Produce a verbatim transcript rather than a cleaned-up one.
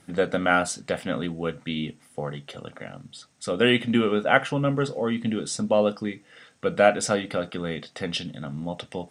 that the mass definitely would be forty kilograms. So there you can do it with actual numbers, or you can do it symbolically, but that is how you calculate tension in a multiple